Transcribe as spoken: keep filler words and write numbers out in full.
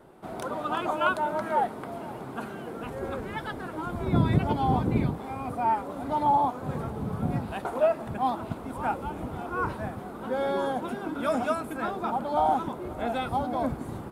よん、よんっすね。